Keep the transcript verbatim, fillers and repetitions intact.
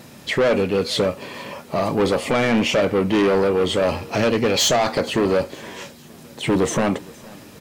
threaded. It's a uh, was a flange type of deal. It was uh, I had to get a socket through the through the front